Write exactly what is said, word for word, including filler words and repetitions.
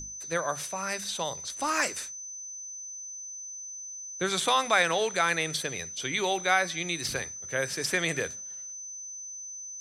there are five songs. Five. There's a song by an old guy named Simeon. So you old guys, you need to sing, okay? Simeon did.